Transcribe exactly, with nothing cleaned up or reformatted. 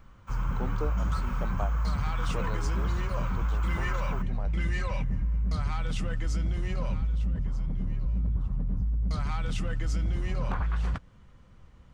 Compte amb cinc embats, quatre de dos per tots els vols automàtics. The hottest records in New York. The hottest records in New York.